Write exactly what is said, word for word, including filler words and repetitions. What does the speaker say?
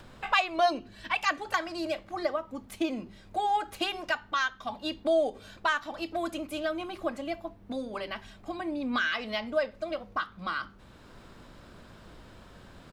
ไปมึงไอ้การพูดจาไม่ดีเนี่ยพูดเลยว่ากูทินกูทินกับปากของอีปูปากของอีปูจริงๆแล้วเนี่ยไม่ควรจะเรียกว่าปูเลยนะเพราะมันมีหมาอยู่ในนั้นด้วยต้องเรียกว่าปากหมา